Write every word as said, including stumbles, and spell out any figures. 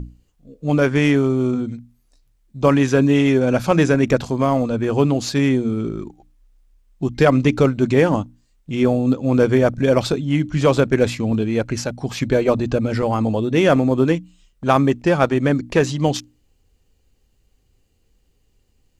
on avait, euh, dans les années, à la fin des années quatre-vingts, on avait renoncé euh, au terme d'école de guerre et on, on avait appelé, alors ça, il y a eu plusieurs appellations, on avait appelé ça cours supérieur d'état-major à un moment donné. À un moment donné, l'armée de terre avait même quasiment